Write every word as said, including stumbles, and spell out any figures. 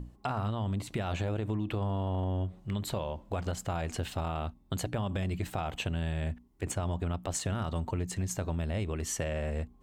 Ah no, mi dispiace, avrei voluto, non so, guarda Styles e fa, non sappiamo bene di che farcene, pensavamo che un appassionato, un collezionista come lei volesse